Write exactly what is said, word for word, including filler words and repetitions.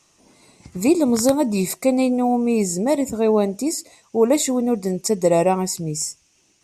D ilemẓi i d-yefkan ayen iwumi yezmer i tɣiwant-is ulac win ur d-nettader ara isem-is.